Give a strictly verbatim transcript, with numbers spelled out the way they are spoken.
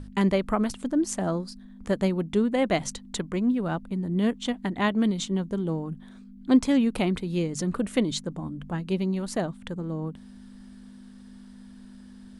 and they promised for themselves that they would do their best to bring you up in the nurture and admonition of the Lord, until you came to years and could finish the bond by giving yourself to the Lord.